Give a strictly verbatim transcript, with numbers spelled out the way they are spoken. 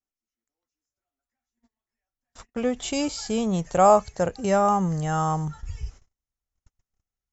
включи синий трактор и ам ням